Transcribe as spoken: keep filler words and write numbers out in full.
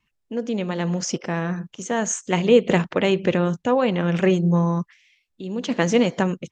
No tiene mala música, quizás las letras por ahí, pero está bueno el ritmo. Y muchas canciones están,